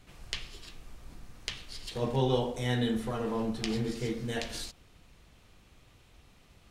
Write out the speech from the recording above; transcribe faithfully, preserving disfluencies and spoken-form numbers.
So I'll put a little N in front of them to indicate next.